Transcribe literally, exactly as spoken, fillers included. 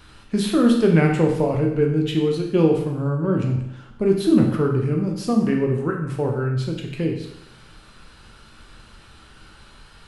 His first and natural thought had been that she was ill from her immersion, but it soon occurred to him that somebody would have written for her in such a case.